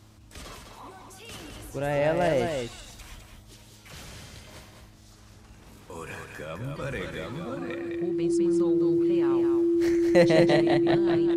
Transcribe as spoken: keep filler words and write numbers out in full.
Cura ela, Ashe. Rubens mandou um real.